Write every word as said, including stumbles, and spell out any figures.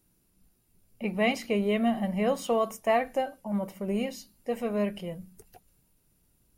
Ik winskje jimme in heel soad sterkte om it ferlies te ferwurkjen.